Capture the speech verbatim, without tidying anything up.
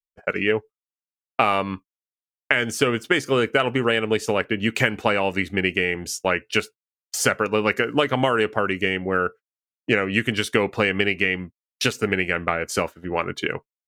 ahead of you. Um, and so it's basically like that'll be randomly selected. You can play all of these mini games like just separately, like a, like a Mario Party game where, you know, you can just go play a mini game, just the mini game by itself if you wanted to.